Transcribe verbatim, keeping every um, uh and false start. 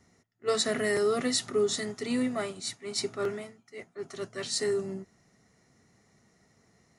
Los alrededores producen trigo y maíz, principalmente al tratarse de un